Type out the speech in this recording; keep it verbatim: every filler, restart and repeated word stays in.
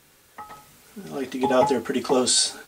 I like to get out there pretty close